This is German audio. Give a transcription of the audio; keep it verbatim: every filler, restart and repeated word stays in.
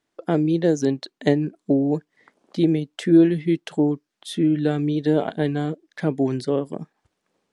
Amide sind N-O-Dimethylhydroxylamide, eine Carbonsäure.